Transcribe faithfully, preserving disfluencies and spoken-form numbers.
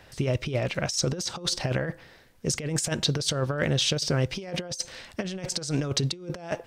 the I P address. So this host header is getting sent to the server, and it's just an I P address. Nginx doesn't know what to do with that.